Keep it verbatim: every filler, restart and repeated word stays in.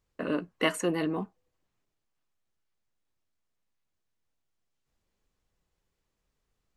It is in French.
euh, personnellement?